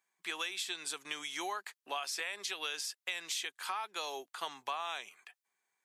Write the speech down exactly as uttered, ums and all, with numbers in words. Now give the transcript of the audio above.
populations of New York, Los Angeles, and Chicago combined.